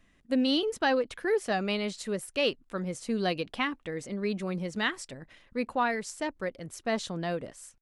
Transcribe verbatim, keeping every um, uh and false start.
The means by which Crusoe managed to escape from his two-legged captors and rejoin his master requires separate and special notice.